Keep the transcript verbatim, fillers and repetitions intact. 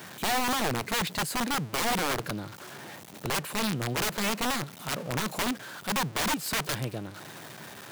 ᱱᱚᱣᱟ metro station ᱨᱮ ᱵᱟᱭ ᱨᱚᱲ ᱠᱟᱱᱟ ᱯᱞᱟᱴᱯᱷᱚᱨᱢ ᱱᱚᱝᱨᱟ ᱛᱟᱦᱮᱸ ᱠᱟᱱᱟ ᱟᱨ ᱚᱱᱟ ᱠᱷᱚᱱ ᱟᱹᱰᱤ ᱵᱟᱹᱲᱤᱡ ᱥᱚ ᱛᱟᱦᱮᱸ ᱠᱟᱱᱟ